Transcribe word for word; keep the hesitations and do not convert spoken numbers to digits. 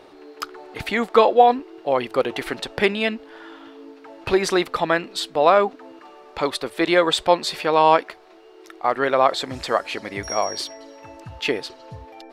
If you've got one, or you've got a different opinion, please leave comments below. Post a video response if you like. I'd really like some interaction with you guys. Cheers.